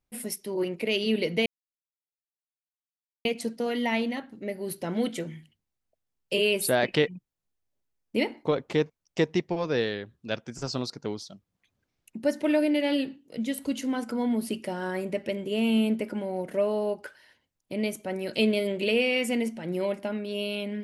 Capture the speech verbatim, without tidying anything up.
Uf, estuvo increíble. De hecho, todo el lineup me gusta mucho. O sea, Este, ¿qué, dime. cua- qué, qué tipo de, de artistas son los que te gustan? Pues por lo general yo escucho más como música independiente, como rock, en español, en inglés, en español también.